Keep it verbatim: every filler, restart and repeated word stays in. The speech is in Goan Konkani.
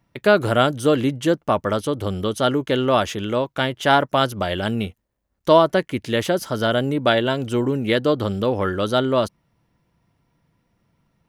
एका घरांत जो लिज्जत पापडाचो धंदो चालू केल्लो आशिल्लो कांय चार पांच बायलांनी. तो आतां कितल्याशाच हजारांनी बायलांक जोडून येदो धंदो व्हडलो जाल्लो आसा